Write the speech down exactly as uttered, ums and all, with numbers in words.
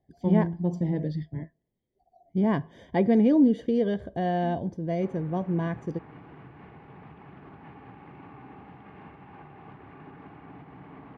van ja. wat we hebben, zeg maar. Ja, ik ben heel nieuwsgierig uh, om te weten wat maakte de